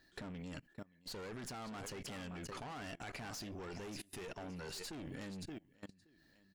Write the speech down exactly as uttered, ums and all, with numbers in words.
coming in. So every time I take in a new client, I kind of see where they fit on this too. And